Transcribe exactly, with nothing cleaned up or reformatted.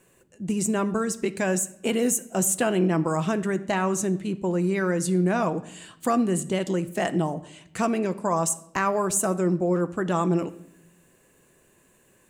these numbers because it is a stunning number, one hundred thousand people a year, as you know, from this deadly fentanyl coming across our southern border predominantly.